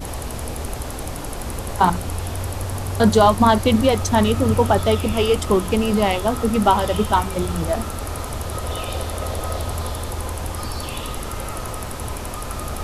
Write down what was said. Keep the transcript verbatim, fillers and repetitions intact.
हाँ, और job market भी अच्छा नहीं, तो उनको पता है कि भाई ये छोड़ के नहीं जाएगा क्योंकि बाहर अभी काम मिल नहीं रहा है।